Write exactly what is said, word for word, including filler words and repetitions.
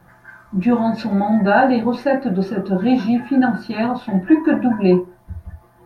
Durant son mandat, les recettes de cette régie financière sont plus que doublées.